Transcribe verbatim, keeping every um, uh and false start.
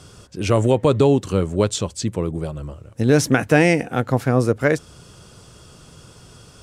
J'en vois pas d'autres voies de sortie pour le gouvernement. Là. Et là, ce matin, en conférence de presse,